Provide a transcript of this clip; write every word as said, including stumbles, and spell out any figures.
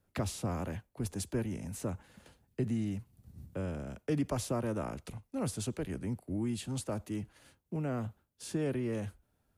cassare questa esperienza e di, eh, e di passare ad altro. Nello stesso periodo in cui ci sono stati una serie